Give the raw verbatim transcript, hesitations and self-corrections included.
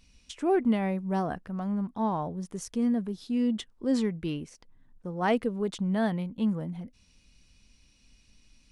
Extraordinary relic among them all was the skin of a huge lizard beast, the like of which none in England had